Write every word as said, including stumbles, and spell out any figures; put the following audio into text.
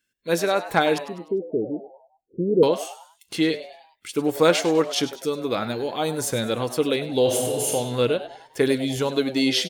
Mesela tersi bir şey söyleyeyim. Heroes ki işte bu Flash Forward çıktığında da hani o aynı seneler hatırlayın Lost'un sonları televizyonda bir değişik